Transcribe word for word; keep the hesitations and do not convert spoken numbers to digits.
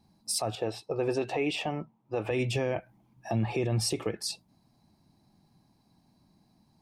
such as The Visitation, The Wager, and Hidden Secrets.